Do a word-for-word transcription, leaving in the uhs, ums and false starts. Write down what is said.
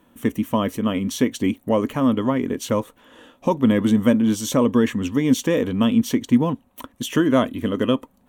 fifty-five to nineteen sixty, while the calendar righted itself, Hogmanay was invented as the celebration was reinstated in nineteen sixty-one. It's true that, you can look it up.